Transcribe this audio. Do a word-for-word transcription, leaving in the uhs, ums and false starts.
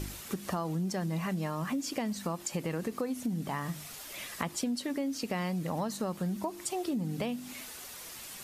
부터 운전을 하며 한 시간 수업 제대로 듣고 있습니다. 아침 출근 시간 영어 수업은 꼭 챙기는데